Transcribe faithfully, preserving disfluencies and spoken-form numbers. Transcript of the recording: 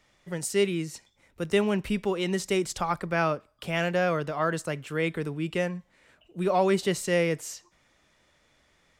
different cities. But then when people in the States talk about Canada or the artists like Drake or The Weeknd, we always just say it's